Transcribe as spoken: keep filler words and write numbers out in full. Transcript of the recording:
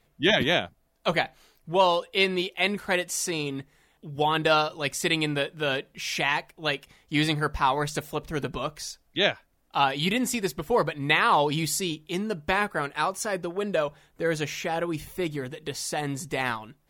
Yeah, yeah. Okay. Well, in the end credits scene, Wanda, like, sitting in the, the shack, like, using her powers to flip through the books. Yeah. Uh, you didn't see this before, but now you see in the background, outside the window, there is a shadowy figure that descends down.